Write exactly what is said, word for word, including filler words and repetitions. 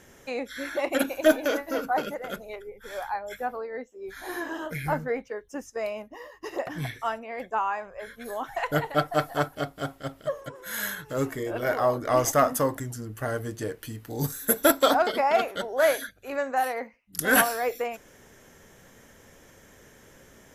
If, even if I did any of you two, I would definitely receive a free trip to Spain on your dime if you want. Okay, let, I'll I'll start talking to the private jet people. Okay, wait, even better. All the right thing.